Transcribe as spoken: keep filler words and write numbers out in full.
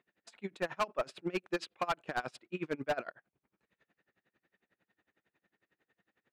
you to help us make this podcast even better.